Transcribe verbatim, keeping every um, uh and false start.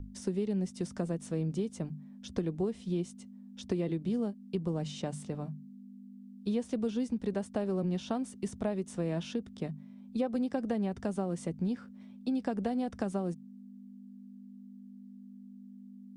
с уверенностью сказать своим детям, что любовь есть, что я любила и была счастлива. Если бы жизнь предоставила мне шанс исправить свои ошибки, я бы никогда не отказалась от них и никогда не отказалась